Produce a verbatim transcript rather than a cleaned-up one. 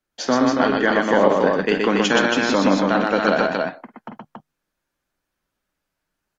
Gibson al pianoforte e i concerti sono ottantatré.